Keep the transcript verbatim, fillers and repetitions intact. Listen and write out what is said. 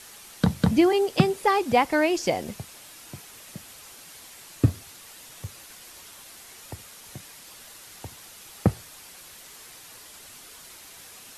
Doing inside decoration.